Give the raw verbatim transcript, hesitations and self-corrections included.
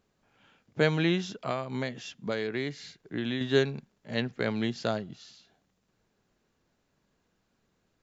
families are matched by race religion and family size